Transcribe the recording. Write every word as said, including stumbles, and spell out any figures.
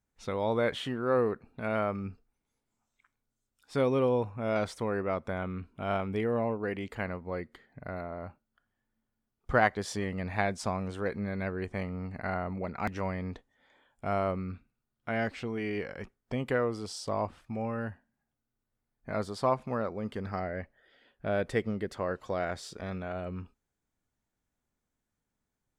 So All That She Wrote. Um, so a little uh, story about them. Um, they were already kind of like uh, practicing and had songs written and everything um, when I joined. Um, I actually, I think I was a sophomore. I was a sophomore at Lincoln High, uh, taking guitar class, and um,